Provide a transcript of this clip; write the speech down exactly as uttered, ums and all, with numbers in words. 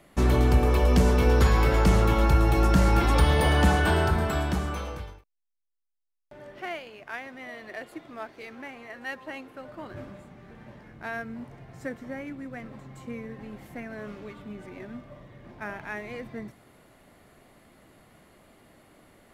Hey, I am in a supermarket in Maine and they're playing Phil Collins. Um, so today we went to the Salem Witch Museum uh, and it has been